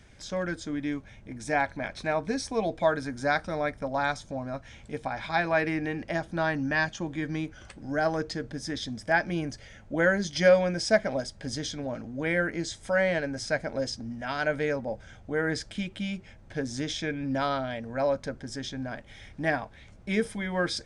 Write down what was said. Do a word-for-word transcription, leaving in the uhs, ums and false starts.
sorted, so we do exact match. Now, this little part is exactly like the last formula. If I highlight it in F nine, match will give me relative positions. That means where is Joe in the second list? Position one. Where is Fran in the second list? Not available. Where is Kiki? Position nine, relative position nine. Now, if we were